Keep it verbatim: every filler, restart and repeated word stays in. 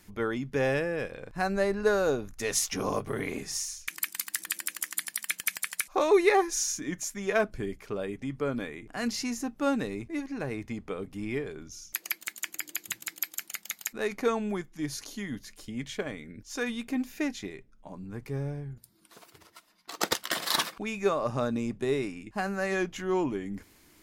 Strawberry bear. And they love the strawberries. Oh yes, it's the epic Lady Bunny. And she's a bunny with ladybug ears. They come with this cute keychain, so you can fidget on the go. We got Honey Bee, and they are drooling